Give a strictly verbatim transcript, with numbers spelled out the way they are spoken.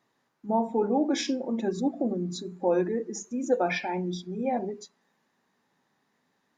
Morphologischen Untersuchungen zufolge ist diese wahrscheinlich näher mit